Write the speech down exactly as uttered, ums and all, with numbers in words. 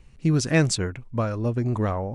He was answered by a loving growl.